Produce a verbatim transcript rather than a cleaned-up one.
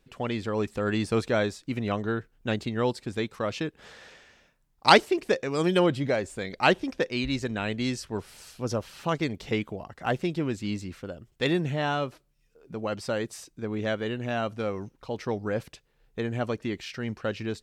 twenties, early thirties, those guys, even younger, nineteen-year-olds, because they crush it. I think that, let me know what you guys think. I think the eighties and nineties were was a fucking cakewalk. I think it was easy for them. They didn't have the websites that we have. They didn't have the cultural rift. They didn't have like the extreme prejudice.